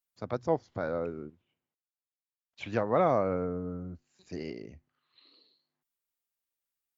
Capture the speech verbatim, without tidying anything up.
Ça n'a pas de sens. Enfin, euh, je veux dire, voilà, euh, c'est.